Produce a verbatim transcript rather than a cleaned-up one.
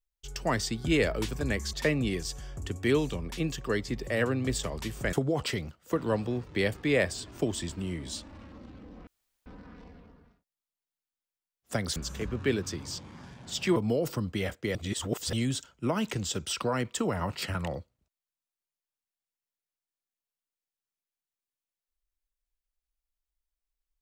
twice a year over the next ten years to build on integrated air and missile defence. For watching, Foot Rumble, B F B S, Forces News. Thanks for capabilities. Stuart Moore from B F B S News. Like and subscribe to our channel.